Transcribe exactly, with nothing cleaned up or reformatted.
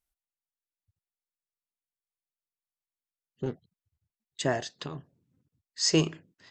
Mm, certo, sì.